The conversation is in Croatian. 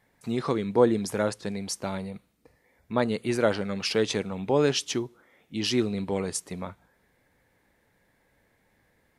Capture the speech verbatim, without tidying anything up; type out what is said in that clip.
s njihovim boljim zdravstvenim stanjem, manje izraženom šećernom bolešću i žilnim bolestima.